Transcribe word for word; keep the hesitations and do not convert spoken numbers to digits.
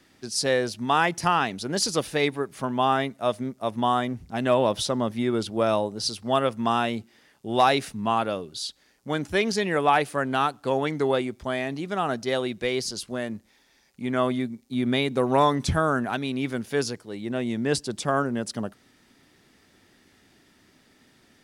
It says, my times, and this is a favorite for mine of of mine. I know of some of you as well. This is one of my life mottos. When things in your life are not going the way you planned, even on a daily basis, when you know you you made the wrong turn, I mean even physically, you know you missed a turn and it's going to